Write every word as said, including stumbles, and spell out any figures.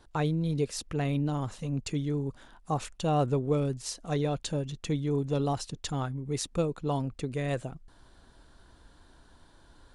I need explain nothing to you after the words I uttered to you the last time we spoke long together.